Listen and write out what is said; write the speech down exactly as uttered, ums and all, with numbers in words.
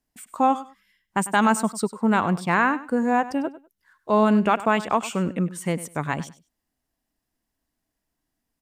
Koch, was damals noch zu Kuna und Ja gehörte. Und dort war ich auch schon im Sales-Bereich.